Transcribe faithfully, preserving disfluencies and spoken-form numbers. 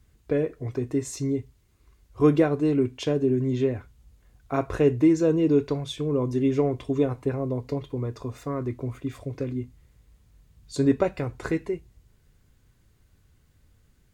paix ont été signés. Regardez le Tchad et le Niger. Après des années de tensions, leurs dirigeants ont trouvé un terrain d'entente pour mettre fin à des conflits frontaliers. Ce n'est pas qu'un traité.